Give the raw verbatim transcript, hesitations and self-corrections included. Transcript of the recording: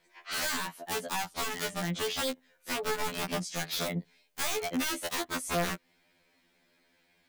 half as often as mentorship for women in construction. In this episode,